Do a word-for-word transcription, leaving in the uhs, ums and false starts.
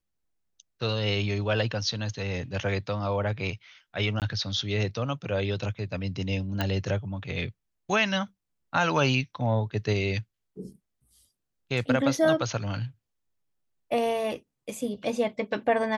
todo ello. Igual hay canciones de, de reggaetón ahora que hay unas que son subidas de tono, pero hay otras que también tienen una letra como que buena, algo ahí como que te, que para pas- no Incluso, pasarlo mal. eh, sí, es cierto, pe- perdona.